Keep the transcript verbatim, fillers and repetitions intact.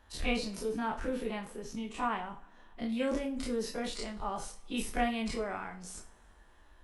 His patience was not proof against this new trial, and yielding to his first impulse, he sprang into her arms.